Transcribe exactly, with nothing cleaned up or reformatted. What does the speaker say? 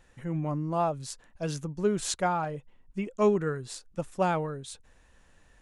whom one loves, as the blue sky, the odors, the flowers.